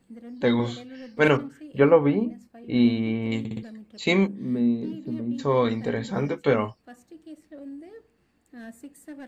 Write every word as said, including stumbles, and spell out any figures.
¿Te gus- Bueno, yo lo vi y sí me, se me hizo interesante, pero